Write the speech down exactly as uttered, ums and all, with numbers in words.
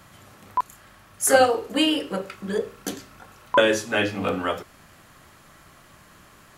So we... nineteen eleven around